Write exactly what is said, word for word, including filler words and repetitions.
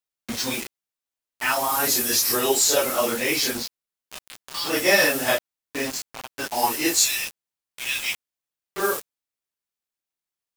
between allies in this drill, seven other nations, again, had been on its